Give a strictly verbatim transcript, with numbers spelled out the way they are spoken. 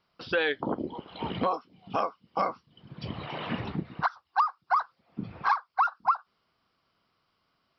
say, huff, huff, huff.